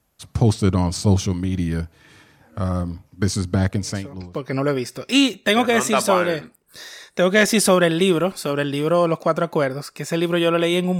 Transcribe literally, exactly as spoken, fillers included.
posted on social media. Um, this is back in Saint Louis. Porque no lo he visto. Y tengo que decir sobre tengo que decir sobre el libro, sobre el libro Los Cuatro Acuerdos, que ese libro yo lo leí en un